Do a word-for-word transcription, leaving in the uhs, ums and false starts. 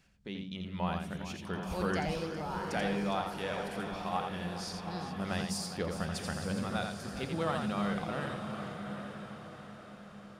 be in my friendship group through daily life, daily life, yeah, or through partners, mm. my mates, girlfriends, friends, or anything like that. For people where I know, I don't,